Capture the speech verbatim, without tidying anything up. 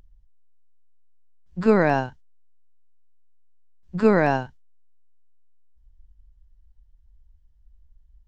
Gura, Gura.